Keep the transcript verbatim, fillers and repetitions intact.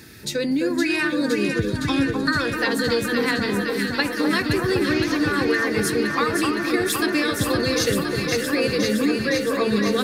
to a new reality on earth as it is in heaven. By collectively raising our awareness, we've already pierced the veil of illusion and created a new bridge over